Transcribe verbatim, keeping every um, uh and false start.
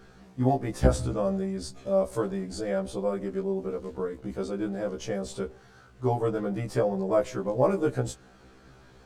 you won't be tested on these uh, for the exam, so that'll give you a little bit of a break because I didn't have a chance to go over them in detail in the lecture. But one of the cons